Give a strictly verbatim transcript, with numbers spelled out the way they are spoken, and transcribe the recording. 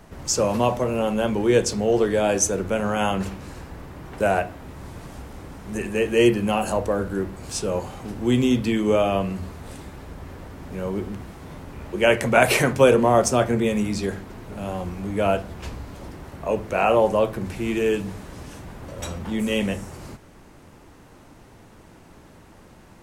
So I'm not putting it on them, but we had some older guys that have been around that they, they, they did not help our group. So we need to, um, you know, we, we got to come back here and play tomorrow. It's not going to be any easier. Um, we got out-battled, out-competed, uh, you name it.